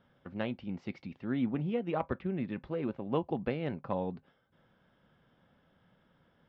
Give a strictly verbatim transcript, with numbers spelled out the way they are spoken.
of nineteen sixty-three when he had the opportunity to play with a local band called